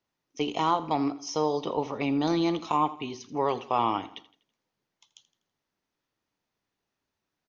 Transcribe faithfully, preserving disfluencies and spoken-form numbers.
The album sold over a million copies worldwide.